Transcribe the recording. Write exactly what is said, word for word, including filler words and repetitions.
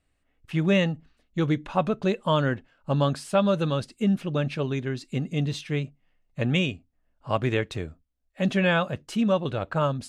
If you win, you'll be publicly honored amongst some of the most influential leaders in industry, and me, I'll be there too. Enter now at T Mobile dot com